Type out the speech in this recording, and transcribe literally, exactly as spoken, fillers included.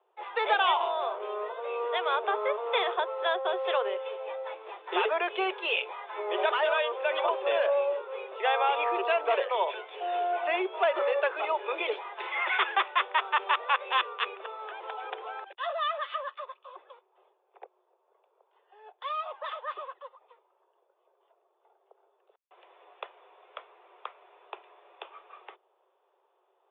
ってだろ。でも私ってはちちゃんさん白です。ダブルケーキめちゃくちゃラインつなぎますね。違います。ギフチャンネルの精一杯のネタ振りを無限に